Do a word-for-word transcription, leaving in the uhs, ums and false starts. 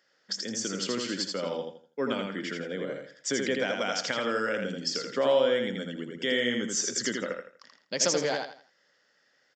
instant or sorcery spell, or non-creature in any way, to get that last counter, and then you start drawing, and then you win the game. It's it's a good card. Next up we got